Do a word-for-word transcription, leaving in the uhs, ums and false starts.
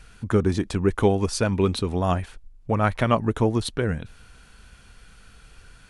Good is it to recall the semblance of life, when I cannot recall the spirit.